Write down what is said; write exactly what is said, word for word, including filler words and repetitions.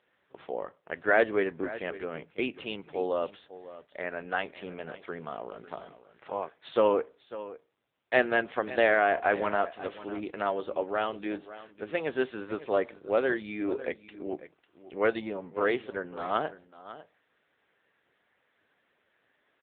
before. I graduated boot camp doing eighteen pull-ups and a nineteen minute three-mile run time. Fuck. So, so, and then from there, I, I went out to the fleet, and I was around dudes. The thing is, this is it's like whether you whether you embrace it or not,